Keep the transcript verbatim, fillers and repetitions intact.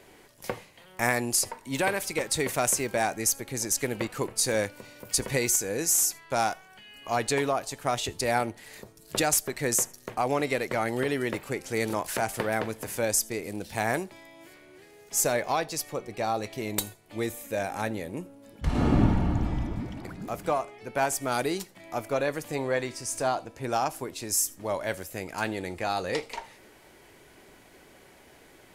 And you don't have to get too fussy about this because it's going to be cooked to, to pieces, but I do like to crush it down just because I want to get it going really, really quickly and not faff around with the first bit in the pan. So I just put the garlic in with the onion. I've got the basmati. I've got everything ready to start the pilaf, which is, well, everything, onion and garlic.